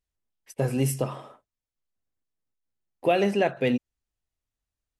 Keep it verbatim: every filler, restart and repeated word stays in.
¿Estás listo? ¿Cuál es la peli-